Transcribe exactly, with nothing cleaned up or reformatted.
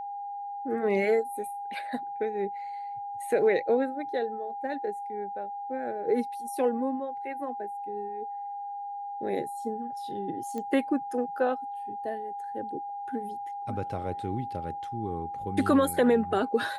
Ouais, c'est c'est un peu ça ouais, heureusement qu'il y a le mental parce que parfois, heu et puis sur le moment présent parce que ouais, sinon tu si tu écoutes ton corps, tu t'arrêterais beaucoup plus vite, Ah quoi. bah, tu arrêtes, oui, tu arrêtes tout, heu, au Tu premier, commencerais même heu pas, quoi.